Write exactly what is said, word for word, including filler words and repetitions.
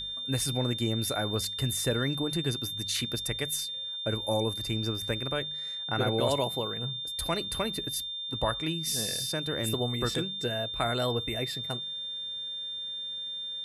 This is one of the games I was considering going to because it was the cheapest tickets out of all of the teams I was thinking about. And I was god awful arena. It's twenty, twenty-two. It's the Barclays yeah. Centre in Brooklyn. It's the one where you sit uh, parallel with the ice and can't